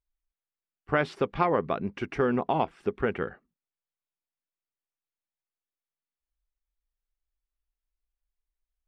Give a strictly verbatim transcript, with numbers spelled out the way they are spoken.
Press the power button to turn off the printer.